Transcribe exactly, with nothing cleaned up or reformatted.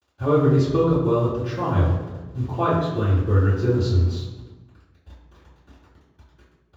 However, he spoke up well at the trial and quite explained Bernard's innocence.